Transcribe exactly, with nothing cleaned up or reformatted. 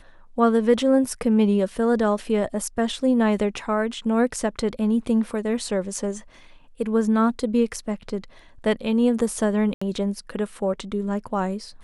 while the Vigilance Committee of Philadelphia especially neither charged nor accepted anything for their services, it was not to be expected that any of the Southern agents could afford to do likewise.